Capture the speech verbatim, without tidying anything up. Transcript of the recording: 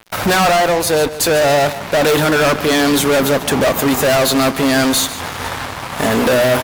Now it idles at uh, about eight hundred R P Ms, revs up to about three thousand R P Ms, and uh,